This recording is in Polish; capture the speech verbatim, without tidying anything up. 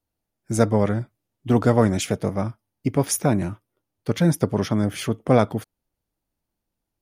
Zabory, druga wojna światowa i powstania to często poruszane wśród Polaków